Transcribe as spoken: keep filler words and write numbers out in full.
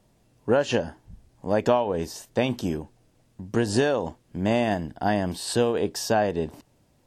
Russia, like always, thank you. Brazil, man, I am so excited.